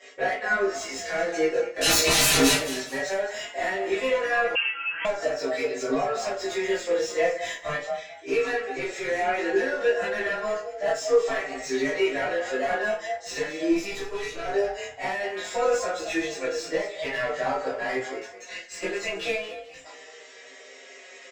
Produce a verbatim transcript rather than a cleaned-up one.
Right now, this is currently the best in this meta, and if you don't have that's okay. There's a lot of substitutions for this deck, but even if your area is a little bit under leveled, that's still fine. It's really ladder for ladder, it's really easy to push ladder, and for the substitutions for this deck, you can have Darker Knight with Skeleton King,